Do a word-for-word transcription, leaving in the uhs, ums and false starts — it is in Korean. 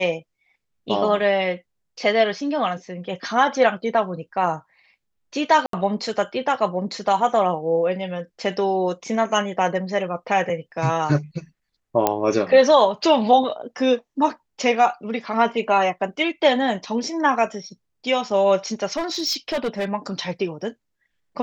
예. 어. 이거를 제대로 신경을 안 쓰는 게 강아지랑 뛰다 보니까 뛰다가 멈추다 뛰다가 멈추다 하더라고. 왜냐면 쟤도 지나다니다 냄새를 맡아야 되니까. 어 맞아. 그래서 좀 뭐 그 막 제가 우리 강아지가 약간 뛸 때는 정신 나가듯이 뛰어서 진짜 선수 시켜도 될 만큼 잘 뛰거든.